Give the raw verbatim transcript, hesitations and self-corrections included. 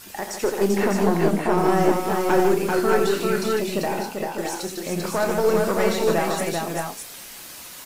extra income on the side, I would encourage you to check it out. There's just incredible information about it.